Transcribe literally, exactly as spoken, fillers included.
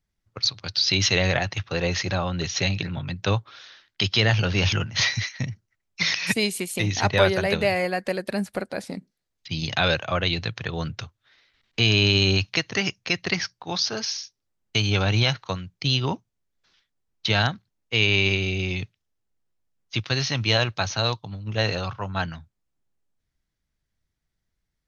Por supuesto, sí, sería gratis, podrías ir a donde sea en el momento que quieras los días lunes. Sí, sí, Sí, sí, sería apoyo la bastante idea bueno. de la teletransportación. Sí, a ver, ahora yo te pregunto, eh, ¿qué tres, qué tres cosas te llevarías contigo ya eh, si fueses enviado al pasado como un gladiador romano?